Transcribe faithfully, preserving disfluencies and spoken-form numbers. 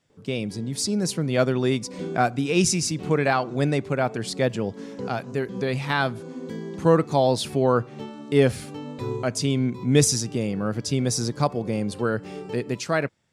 games, and you've seen this from the other leagues. Uh, the A C C put it out when they put out their schedule. Uh, they have protocols for if a team misses a game or if a team misses a couple games where they, they try to